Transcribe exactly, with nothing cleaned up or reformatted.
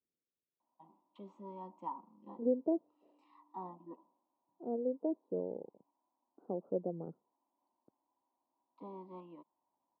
就是要讲淋巴，呃，呃，淋巴酒好喝的吗？对对对，有。